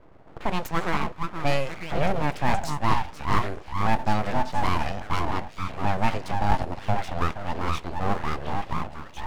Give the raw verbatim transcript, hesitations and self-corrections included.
For instance, they really no trust that um, we're building today and we're ready to build in the future like the national broadband network.